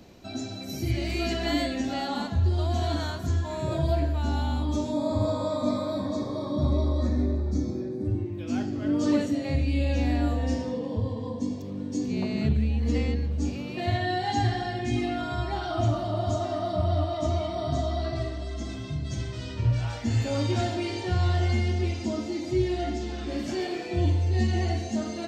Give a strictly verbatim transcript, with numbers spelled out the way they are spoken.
Voglio evitare mi posizione de ser mujer.